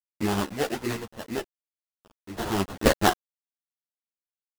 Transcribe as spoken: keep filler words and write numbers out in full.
Now, what we're going to look at next is how to get that